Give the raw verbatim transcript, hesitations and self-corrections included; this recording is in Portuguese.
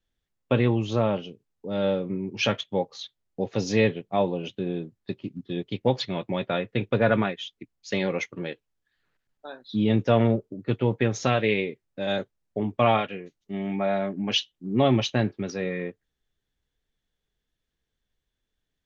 para eu usar um, os sacos de boxe ou fazer aulas de, de, ki- de kickboxing ou de Muay Thai, tenho que pagar a mais, tipo cem euros por mês. Mas, E então o que eu estou a pensar é ah, comprar uma, uma est- não é uma estante, mas é